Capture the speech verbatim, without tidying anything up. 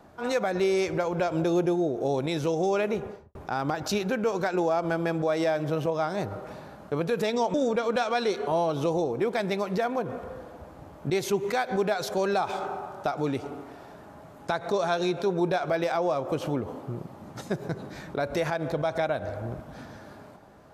Dia balik budak-budak menderu-deru. Oh, ni Zohor dah ni. Ah, makcik tu duduk kat luar main-main buayan sorang-sorang kan. Lepas tu tengok uh, budak-budak balik. Oh, Zohor. Dia bukan tengok jam pun. Dia sukat budak sekolah tak boleh. Takut hari tu budak balik awal pukul sepuluh. Latihan kebakaran.